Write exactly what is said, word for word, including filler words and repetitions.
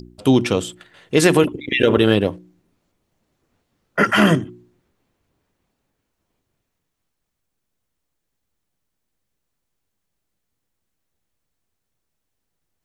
cartuchos. Ese fue el primero primero.